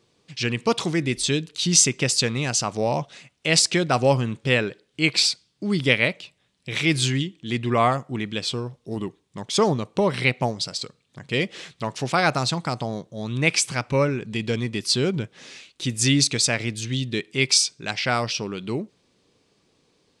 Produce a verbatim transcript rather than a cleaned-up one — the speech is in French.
Je n'ai pas trouvé d'étude qui s'est questionnée à savoir est-ce que d'avoir une pelle X ou Y réduit les douleurs ou les blessures au dos. Donc ça, on n'a pas réponse à ça. Okay? Donc, il faut faire attention quand on, on extrapole des données d'études qui disent que ça réduit de X la charge sur le dos.